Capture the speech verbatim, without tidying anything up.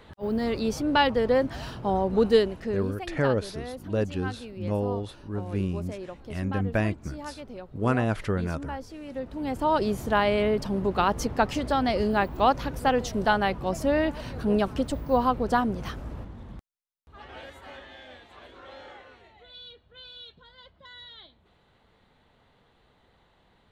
오늘 이 신발들은 어, 모든 그 There were terraces, ledges, knolls, ravines, and embankments, one after another. 신발 시위를 통해서 이스라엘 정부가 즉각 휴전에 응할 것, 학살을 중단할 것을 강력히 촉구하고자 합니다.